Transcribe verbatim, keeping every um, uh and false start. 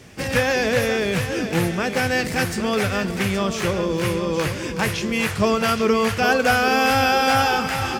اومدن ختم الانبیا شد، حک میکنم رو قلبم